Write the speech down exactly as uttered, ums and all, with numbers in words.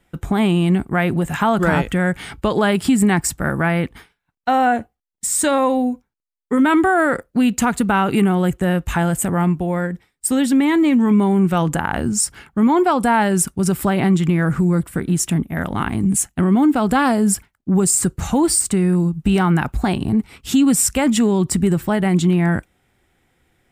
the plane, right, with a helicopter, right. but like he's an expert, right? Uh, so remember we talked about, you know, like the pilots that were on board. So there's a man named Ramon Valdez. Ramon Valdez was a flight engineer who worked for Eastern Airlines. And Ramon Valdez was supposed to be on that plane. He was scheduled to be the flight engineer